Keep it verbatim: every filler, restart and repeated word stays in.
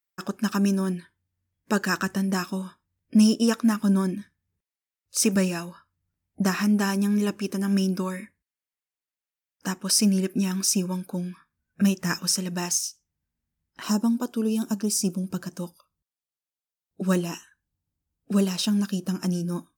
Takot na kami nun. Pagkakatanda ko, naiiyak na ako nun. Si Bayaw, dahan-dahan niyang nilapitan ng main door. Tapos sinilip niya ang siwang kung may tao sa labas. Habang patuloy ang agresibong pagkatok. Wala. Wala siyang nakitang anino.